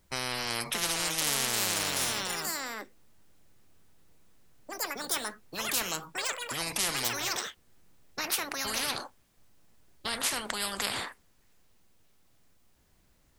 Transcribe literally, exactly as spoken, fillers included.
用电吗？用电吗？用电吗？用电吗？不用，完全不用电，完全不用电。